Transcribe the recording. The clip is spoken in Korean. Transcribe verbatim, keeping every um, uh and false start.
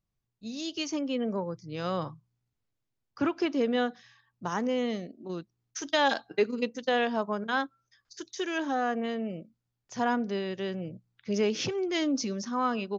이익이 생기는 거거든요. 그렇게 되면 많은 뭐 투자 외국에 투자를 하거나 수출을 하는 사람들은 굉장히 힘든 지금 상황이고